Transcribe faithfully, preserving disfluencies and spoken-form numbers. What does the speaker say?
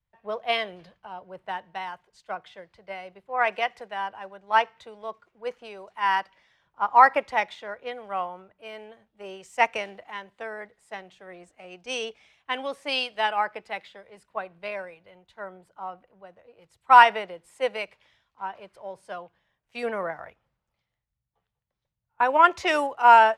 we'll end uh, with that bath structure today. Before I get to that, I would like to look with you at uh, architecture in Rome in the second and third centuries A D, and we'll see that architecture is quite varied in terms of whether it's private, it's civic, uh, it's also funerary. I want to uh,